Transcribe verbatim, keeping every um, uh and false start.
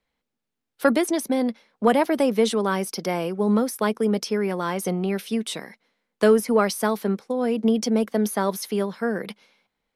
For businessmen, whatever they visualize today will most likely materialize in near future. Those who are self-employed need to make themselves feel heard.